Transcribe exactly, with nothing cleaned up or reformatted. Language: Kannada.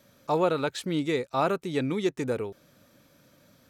ಅವರ ಲಕ್ಷ್ಮೀಗೆ ಆರತಿಯನ್ನೂ ಎತ್ತಿದರು.